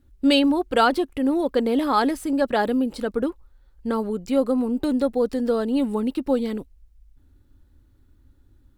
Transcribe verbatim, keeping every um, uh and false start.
మేము ప్రాజెక్టును ఒక నెల ఆలస్యంగా ప్రారంభించినప్పుడు నా ఉద్యోగం ఉంటుందో పోతుందో అని వణికిపోయాను.